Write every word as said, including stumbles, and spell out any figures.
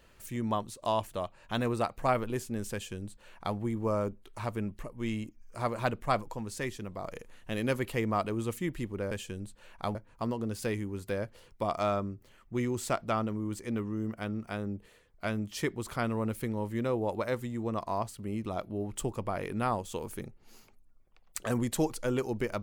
a few months after, and there was like private listening sessions, and we were having we have had a private conversation about it, and it never came out. There was a few people there, sessions, and I'm not going to say who was there, but um, we all sat down and we was in the room, and and. And Chip was kind of on a thing of, you know what, whatever you want to ask me, like, we'll talk about it now, sort of thing. And we talked a little bit